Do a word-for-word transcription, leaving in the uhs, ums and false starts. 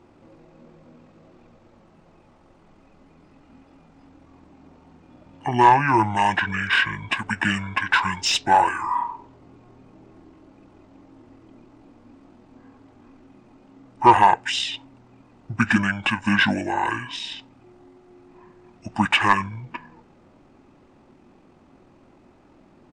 Allow your imagination to begin to transpire. Perhaps beginning to visualize or pretend